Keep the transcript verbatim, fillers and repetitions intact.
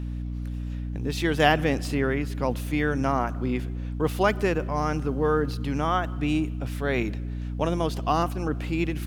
In this year's Advent series called Fear Not, we've reflected on the words, do not be afraid. One of the most often repeated